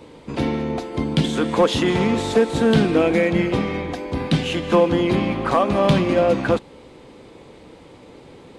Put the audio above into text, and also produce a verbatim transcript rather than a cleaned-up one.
少し切なげに瞳輝かす